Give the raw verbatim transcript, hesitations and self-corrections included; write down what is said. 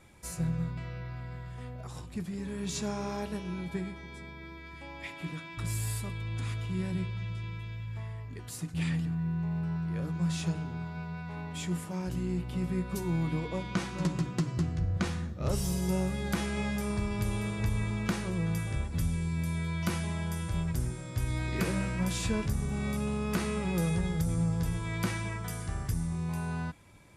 سما اخوك بيرجع للبيت بحكي لك قصة بتحكي يا ريت لبسك حلو يا ما شاء الله بشوف عليكي بيقولوا الله الله يا ما شاء الله.